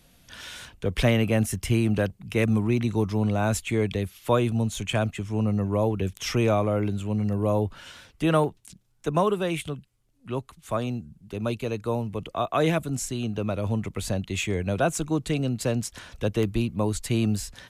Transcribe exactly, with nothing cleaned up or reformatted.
They're playing against a team that gave them a really good run last year. They've five Munster Championship run in a row. They've three All-Irelands run in a row. Do you know, the motivational look, fine, they might get it going, but I, I haven't seen them at one hundred percent this year. Now, that's a good thing in the sense that they beat most teams